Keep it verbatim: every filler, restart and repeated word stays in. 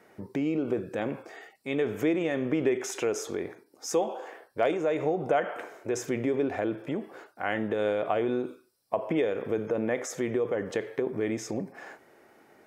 deal with them in a very ambidextrous way. So guys, I hope that this video will help you, and uh, I will appear with the next video of adjective very soon.